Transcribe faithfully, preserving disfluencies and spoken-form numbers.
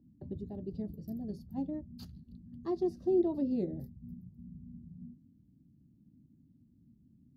But you gotta be careful. Is that another spider? I just cleaned over here.